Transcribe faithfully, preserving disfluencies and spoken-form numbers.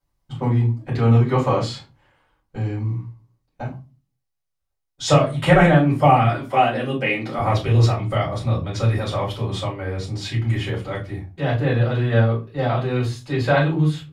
at det var noget, vi gjorde for os. Øhm, ja. Så I kender hinanden fra, fra et andet band og har spillet sammen før og sådan noget, men så er det her så opstået som uh, sådan Siebengeschäft-agtigt. Ja, det er det, og det er jo, ja, og det er jo det er særligt ud,